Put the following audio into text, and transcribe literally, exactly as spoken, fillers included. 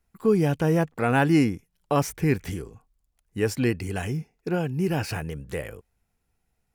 को यातायात प्रणाली अस्थिर थियो, यसले ढिलाइ र निराशा निम्त्यायो।